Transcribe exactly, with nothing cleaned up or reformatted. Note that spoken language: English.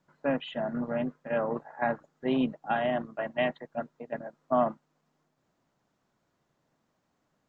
Precision Rainfield has said I am by nature confident and firm.